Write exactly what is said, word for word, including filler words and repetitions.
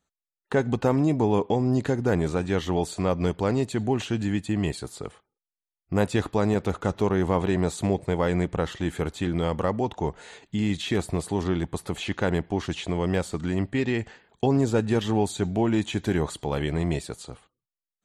Как бы там ни было, он никогда не задерживался на одной планете больше девяти месяцев. На тех планетах, которые во время смутной войны прошли фертильную обработку и честно служили поставщиками пушечного мяса для империи, он не задерживался более четырех с половиной месяцев.